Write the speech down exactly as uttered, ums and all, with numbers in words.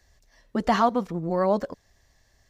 With the help of world